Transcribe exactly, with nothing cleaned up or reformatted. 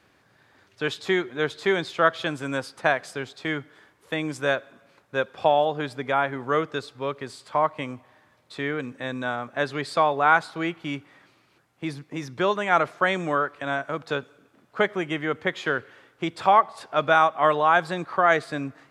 There's two, there's two instructions in this text. There's two things that, that Paul, who's the guy who wrote this book, is talking to. And, and uh, as we saw last week, he he's, he's building out a framework, and I hope to quickly give you a picture. He talked about our lives in Christ, and